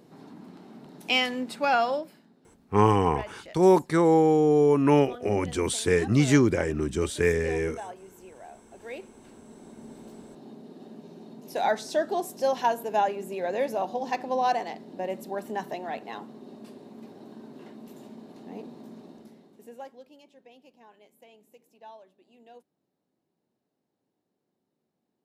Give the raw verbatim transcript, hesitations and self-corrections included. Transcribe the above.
ああ、東京の女性、にじゅう代の女性。So our circle still has the value zero. There's a whole heck of a lot in it, but it's worth nothing right now. Right? This is like looking at your bank account and it's saying sixty dollars, but you know